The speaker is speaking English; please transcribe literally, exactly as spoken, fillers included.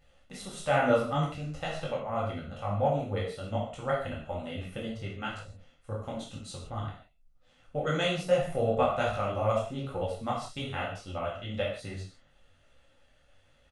This will stand as uncontestable argument that our model widths are not to reckon upon the infinity of matter for a constant supply. What remains therefore but that our large V-course must be had to light indexes